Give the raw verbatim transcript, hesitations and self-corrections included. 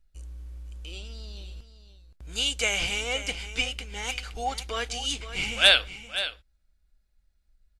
Need a hand, Big Mac, old buddy? Well, well.